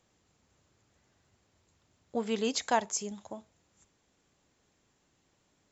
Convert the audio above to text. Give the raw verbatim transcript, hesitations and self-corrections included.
увеличь картинку